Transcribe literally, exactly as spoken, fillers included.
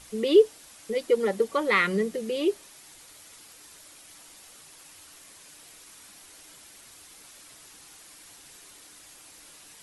Biết, nói chung là tôi có làm nên tôi biết.